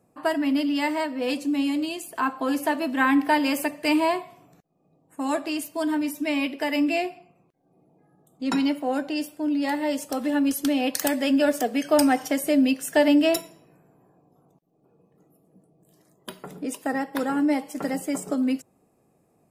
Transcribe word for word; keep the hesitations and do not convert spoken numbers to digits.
यहाँ पर मैंने लिया है वेज मेयोनीज, आप कोई सा भी ब्रांड का ले सकते हैं। फोर टीस्पून हम इसमें ऐड करेंगे। ये मैंने फोर टीस्पून लिया है, इसको भी हम इसमें ऐड कर देंगे और सभी को हम अच्छे से मिक्स करेंगे। इस तरह पूरा हमें अच्छी तरह से इसको मिक्स